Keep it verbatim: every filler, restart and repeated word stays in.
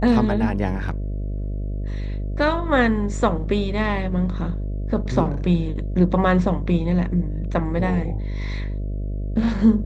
ทำมานานยังอะครับก็ประมาณสองปีได้มั้งค่ะเกือบอืมสองปีหรือประมาณสองปีนี่แหละอืมจำไม่ได้ โอ้